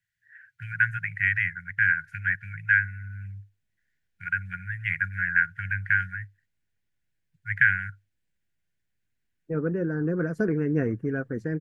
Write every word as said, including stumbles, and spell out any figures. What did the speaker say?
Tôi đang dự định thế để với cả sau này tôi đang tôi đang muốn nhảy ra ngoài làm cho lương cao ấy. Với cả Nhưng mà vấn đề là nếu mà đã xác định là nhảy thì là phải xem